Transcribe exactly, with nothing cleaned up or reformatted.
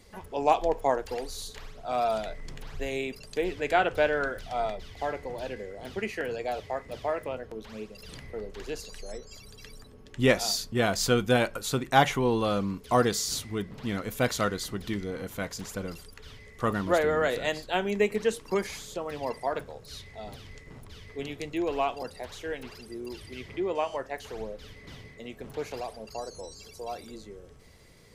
a lot more particles. Uh, they they got a better uh, particle editor. I'm pretty sure they got a part. The particle editor was made in, for the Resistance, right? Yes, um, yeah. So that so the actual um, artists would, you know, effects artists would do the effects instead of programmers. Right, doing right, right. And I mean, they could just push so many more particles. Um, when you can do a lot more texture, and you can do when you can do a lot more texture work, and you can push a lot more particles, it's a lot easier.